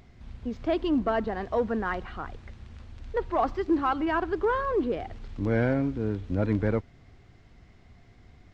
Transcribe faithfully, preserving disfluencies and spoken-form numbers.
He's taking Budge on an overnight hike. The frost isn't hardly out of the ground yet. Well, there's nothing better.